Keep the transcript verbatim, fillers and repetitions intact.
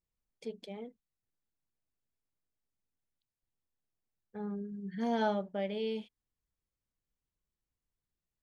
ठीक है। अम, हाँ, बड़े।